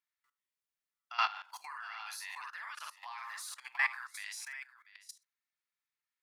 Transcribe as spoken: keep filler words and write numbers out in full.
uh, quarter I was in, where there was a block that Schoonmaker missed.